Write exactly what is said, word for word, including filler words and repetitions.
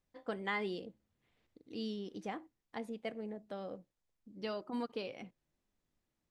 con nadie. Y, y ya, así terminó todo. Yo como que,